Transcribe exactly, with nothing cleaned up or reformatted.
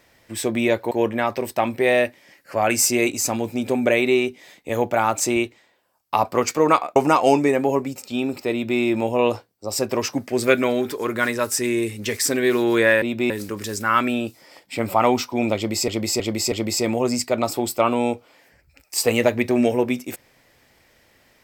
Působí jako koordinátor v Tampě, chválí si jej i samotný Tom Brady, jeho práci. A proč rovna on by nemohl být tím, který by mohl zase trošku pozvednout organizaci Jacksonvilleu, je by dobře známý všem fanouškům, takže by si, že by si, že by si, že by si je mohl získat na svou stranu. Stejně tak by to mohlo být i v